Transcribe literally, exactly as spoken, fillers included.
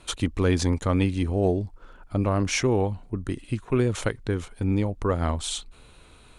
to keep blazing Carnegie Hall, and I am sure would be equally effective in the Opera House.